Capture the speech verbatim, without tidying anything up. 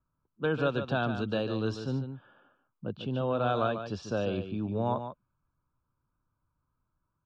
There's other times a day to listen, but you know what I like to say, if you want